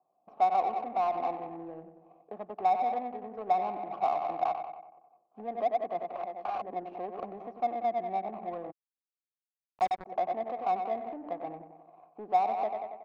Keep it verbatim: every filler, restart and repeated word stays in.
Es war Raoul zum Baden an den Mühlen. Ihre Begleiterinnen liegen so lange am Ufer auf und ab. Sie entdeckte das Fest in dem Schild und ließ es von ihrer Dienerin holen. Als es öffnete, fand sie ein Kind darin. Sie sah, dass das